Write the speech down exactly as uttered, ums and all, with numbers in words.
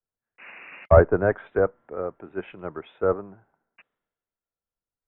All right, the next step, uh, position number seven.